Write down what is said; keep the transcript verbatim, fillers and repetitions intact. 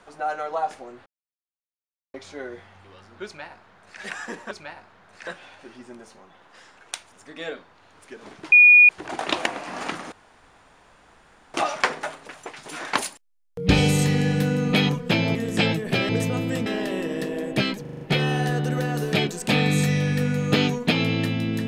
Was not in our last one. Make sure. He wasn't. Who's Matt? Who's Matt? He's in this one. Let's go get him. Let's get him.